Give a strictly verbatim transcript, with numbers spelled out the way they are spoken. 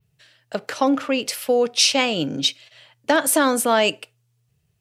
of concrete for change. That sounds like